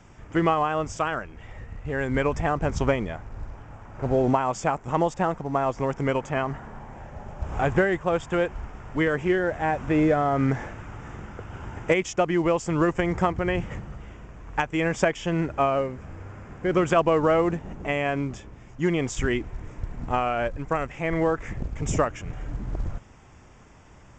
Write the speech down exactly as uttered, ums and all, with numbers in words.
Three Mile Island Siren here in Middletown, Pennsylvania. A couple of miles south of Hummelstown, a couple miles north of Middletown. Uh, very close to it. We are here at the um, H W Wilson Roofing Company at the intersection of Fiddler's Elbow Road and Union Street uh, in front of Handwork Construction.